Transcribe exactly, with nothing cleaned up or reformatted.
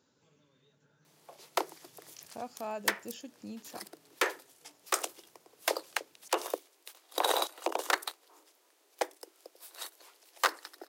Ха-ха, да ты шутница.